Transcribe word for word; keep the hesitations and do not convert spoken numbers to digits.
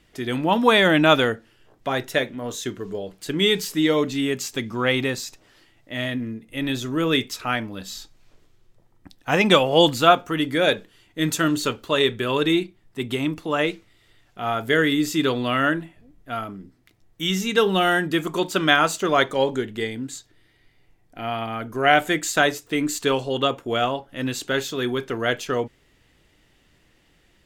In one way or another, by Tecmo Super Bowl. To me, it's the O G. It's the greatest, and and is really timeless. I think it holds up pretty good in terms of playability, the gameplay. Uh, very easy to learn. Um, easy to learn, difficult to master, like all good games. Uh, graphics, I think, still hold up well, and especially with the retro.